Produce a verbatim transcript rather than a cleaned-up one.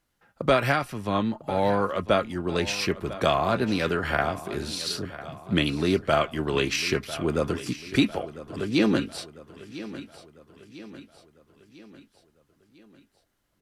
About half of them are about your relationship with God, and the other half is mainly about your relationships with other people, other humans.